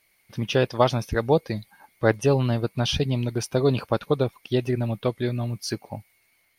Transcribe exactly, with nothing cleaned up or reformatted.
Отмечает важность работы, проделанной в отношении многосторонних подходов к ядерному топливному циклу.